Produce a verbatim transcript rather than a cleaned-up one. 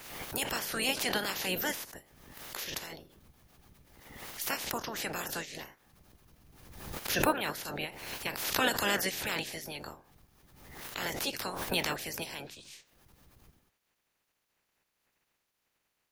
Nie pasujecie do naszej wyspy, krzyczeli. Staś poczuł się bardzo źle. Przypomniał sobie, jak w szkole koledzy śmiali się z niego. Ale Tiko nie dał się zniechęcić.